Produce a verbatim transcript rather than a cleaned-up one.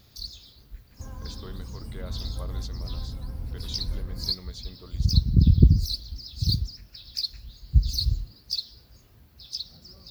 Estoy mejor que hace un par de semanas, pero simplemente no me siento listo.